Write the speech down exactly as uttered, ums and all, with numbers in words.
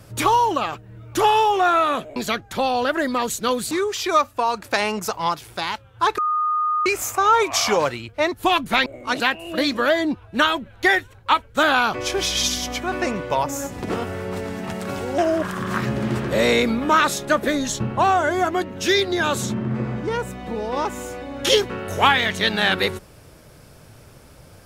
Taller! Taller! Things are tall, every mouse knows. You sure Fogfangs aren't fat? I could beside Shorty, and Fogfang, is that flea brain? Now get up there! Sure thing, boss. Oh. A masterpiece! I am a genius! Yes, boss. Keep quiet in there before...